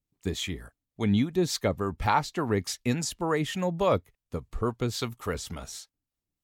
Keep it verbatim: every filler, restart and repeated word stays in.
this year when you discover Pastor Rick's inspirational book, The Purpose of Christmas.